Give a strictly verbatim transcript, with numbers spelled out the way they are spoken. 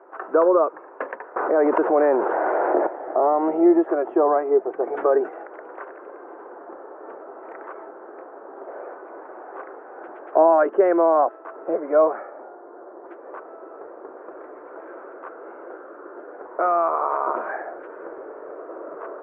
Doubled up. I gotta get this one in. Um, you're just gonna chill right here for a second, buddy. Oh, he came off. There we go. Ah.